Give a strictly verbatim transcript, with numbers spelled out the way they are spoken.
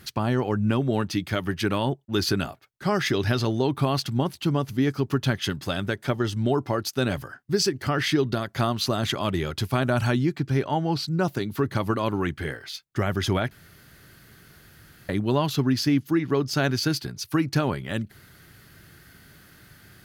Expire or no warranty coverage at all? Listen up. CarShield has a low-cost month-to-month vehicle protection plan that covers more parts than ever. Visit carshield.com slash audio to find out how you could pay almost nothing for covered auto repairs. Drivers who act will also receive free roadside assistance, free towing, and